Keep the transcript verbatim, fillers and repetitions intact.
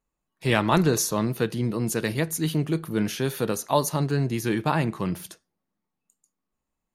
Herr Mandelson verdient unsere herzlichen Glückwünsche für das Aushandeln dieser Übereinkunft.